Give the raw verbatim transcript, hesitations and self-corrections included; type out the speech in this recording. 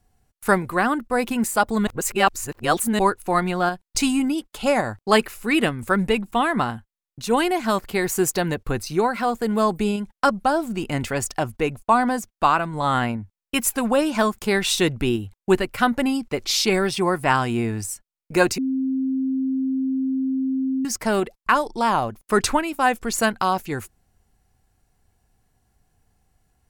From groundbreaking supplement support formula to unique care like freedom from Big Pharma. Join a healthcare system that puts your health and well-being above the interest of Big Pharma's bottom line. It's the way healthcare should be, with a company that shares your values. Go to use code OUTLOUD for twenty-five percent off your